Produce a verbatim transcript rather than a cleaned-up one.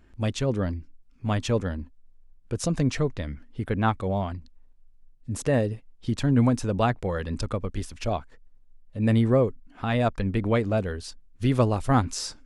My children, my children. But something choked him. He could not go on. Instead, he turned and went to the blackboard and took up a piece of chalk. And then he wrote, high up in big white letters, Viva la France!